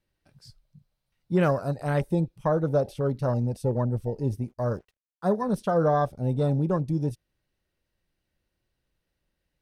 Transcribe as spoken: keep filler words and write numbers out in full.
You know, and, and I think part of that storytelling that's so wonderful is the art. I want to start off, and again, we don't do this